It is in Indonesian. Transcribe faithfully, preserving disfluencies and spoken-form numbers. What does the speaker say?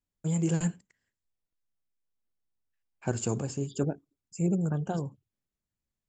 Pokoknya Dilan. Harus coba sih, coba sini dong ngerantau.